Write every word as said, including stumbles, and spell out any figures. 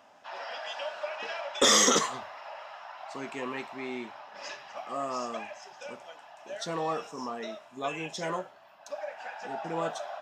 so he can make me uh, a channel art for my vlogging channel. And pretty much